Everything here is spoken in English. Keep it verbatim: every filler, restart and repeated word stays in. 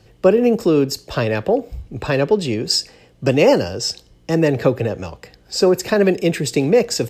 but it includes pineapple, pineapple juice, bananas, and then coconut milk. So it's kind of an interesting mix of